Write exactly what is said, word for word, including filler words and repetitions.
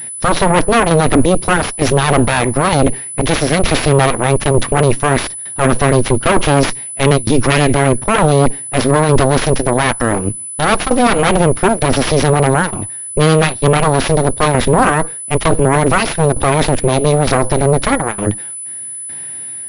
It's also worth noting like a B plus is not a bad grade. It just is interesting that it ranked him twenty-first out of thirty-two coaches, and it, he graded very poorly as willing to listen to the locker room. Now that's something that might have improved as the season went along, meaning that he might have listened to the players more and took more advice from the players, which maybe resulted in the turnaround.